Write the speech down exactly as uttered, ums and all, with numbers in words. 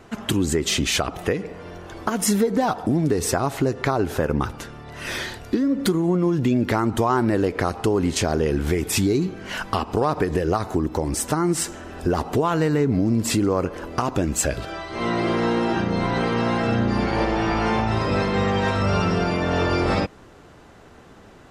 patruzeci și șapte ați vedea unde se află Cal Fermat. Într-unul din cantoanele catolice ale Elveției, aproape de lacul Constanț, la poalele munților Appenzell.